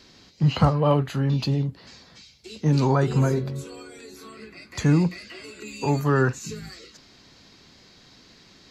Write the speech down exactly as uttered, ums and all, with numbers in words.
Oh, wow, Dream Team in Like Mike two over